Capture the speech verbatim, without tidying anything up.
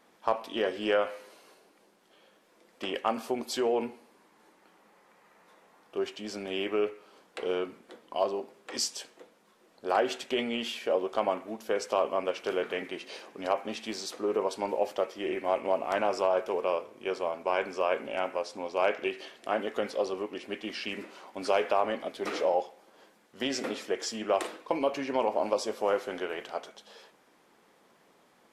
habt ihr hier die An-Funktion durch diesen Hebel. Also ist leichtgängig, also kann man gut festhalten an der Stelle, denke ich. Und ihr habt nicht dieses Blöde, was man oft hat, hier eben halt nur an einer Seite oder hier so an beiden Seiten irgendwas nur seitlich. Nein, ihr könnt es also wirklich mittig schieben und seid damit natürlich auch wesentlich flexibler. Kommt natürlich immer darauf an, was ihr vorher für ein Gerät hattet.